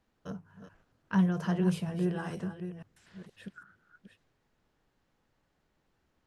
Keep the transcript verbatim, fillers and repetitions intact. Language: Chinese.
按照它这个旋律来的。是吧？